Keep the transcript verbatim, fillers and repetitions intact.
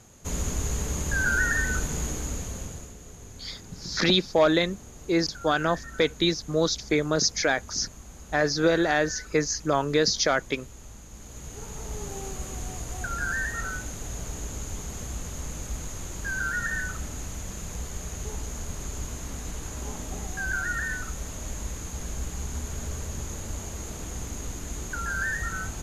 Free Fallin' is one of Petty's most famous tracks, as well as his longest charting.